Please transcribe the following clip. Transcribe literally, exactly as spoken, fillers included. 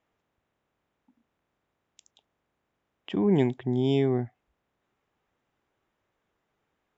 тюнинг нивы